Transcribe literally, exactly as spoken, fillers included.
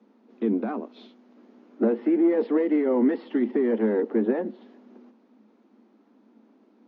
In Dallas, the C B S Radio Mystery Theater presents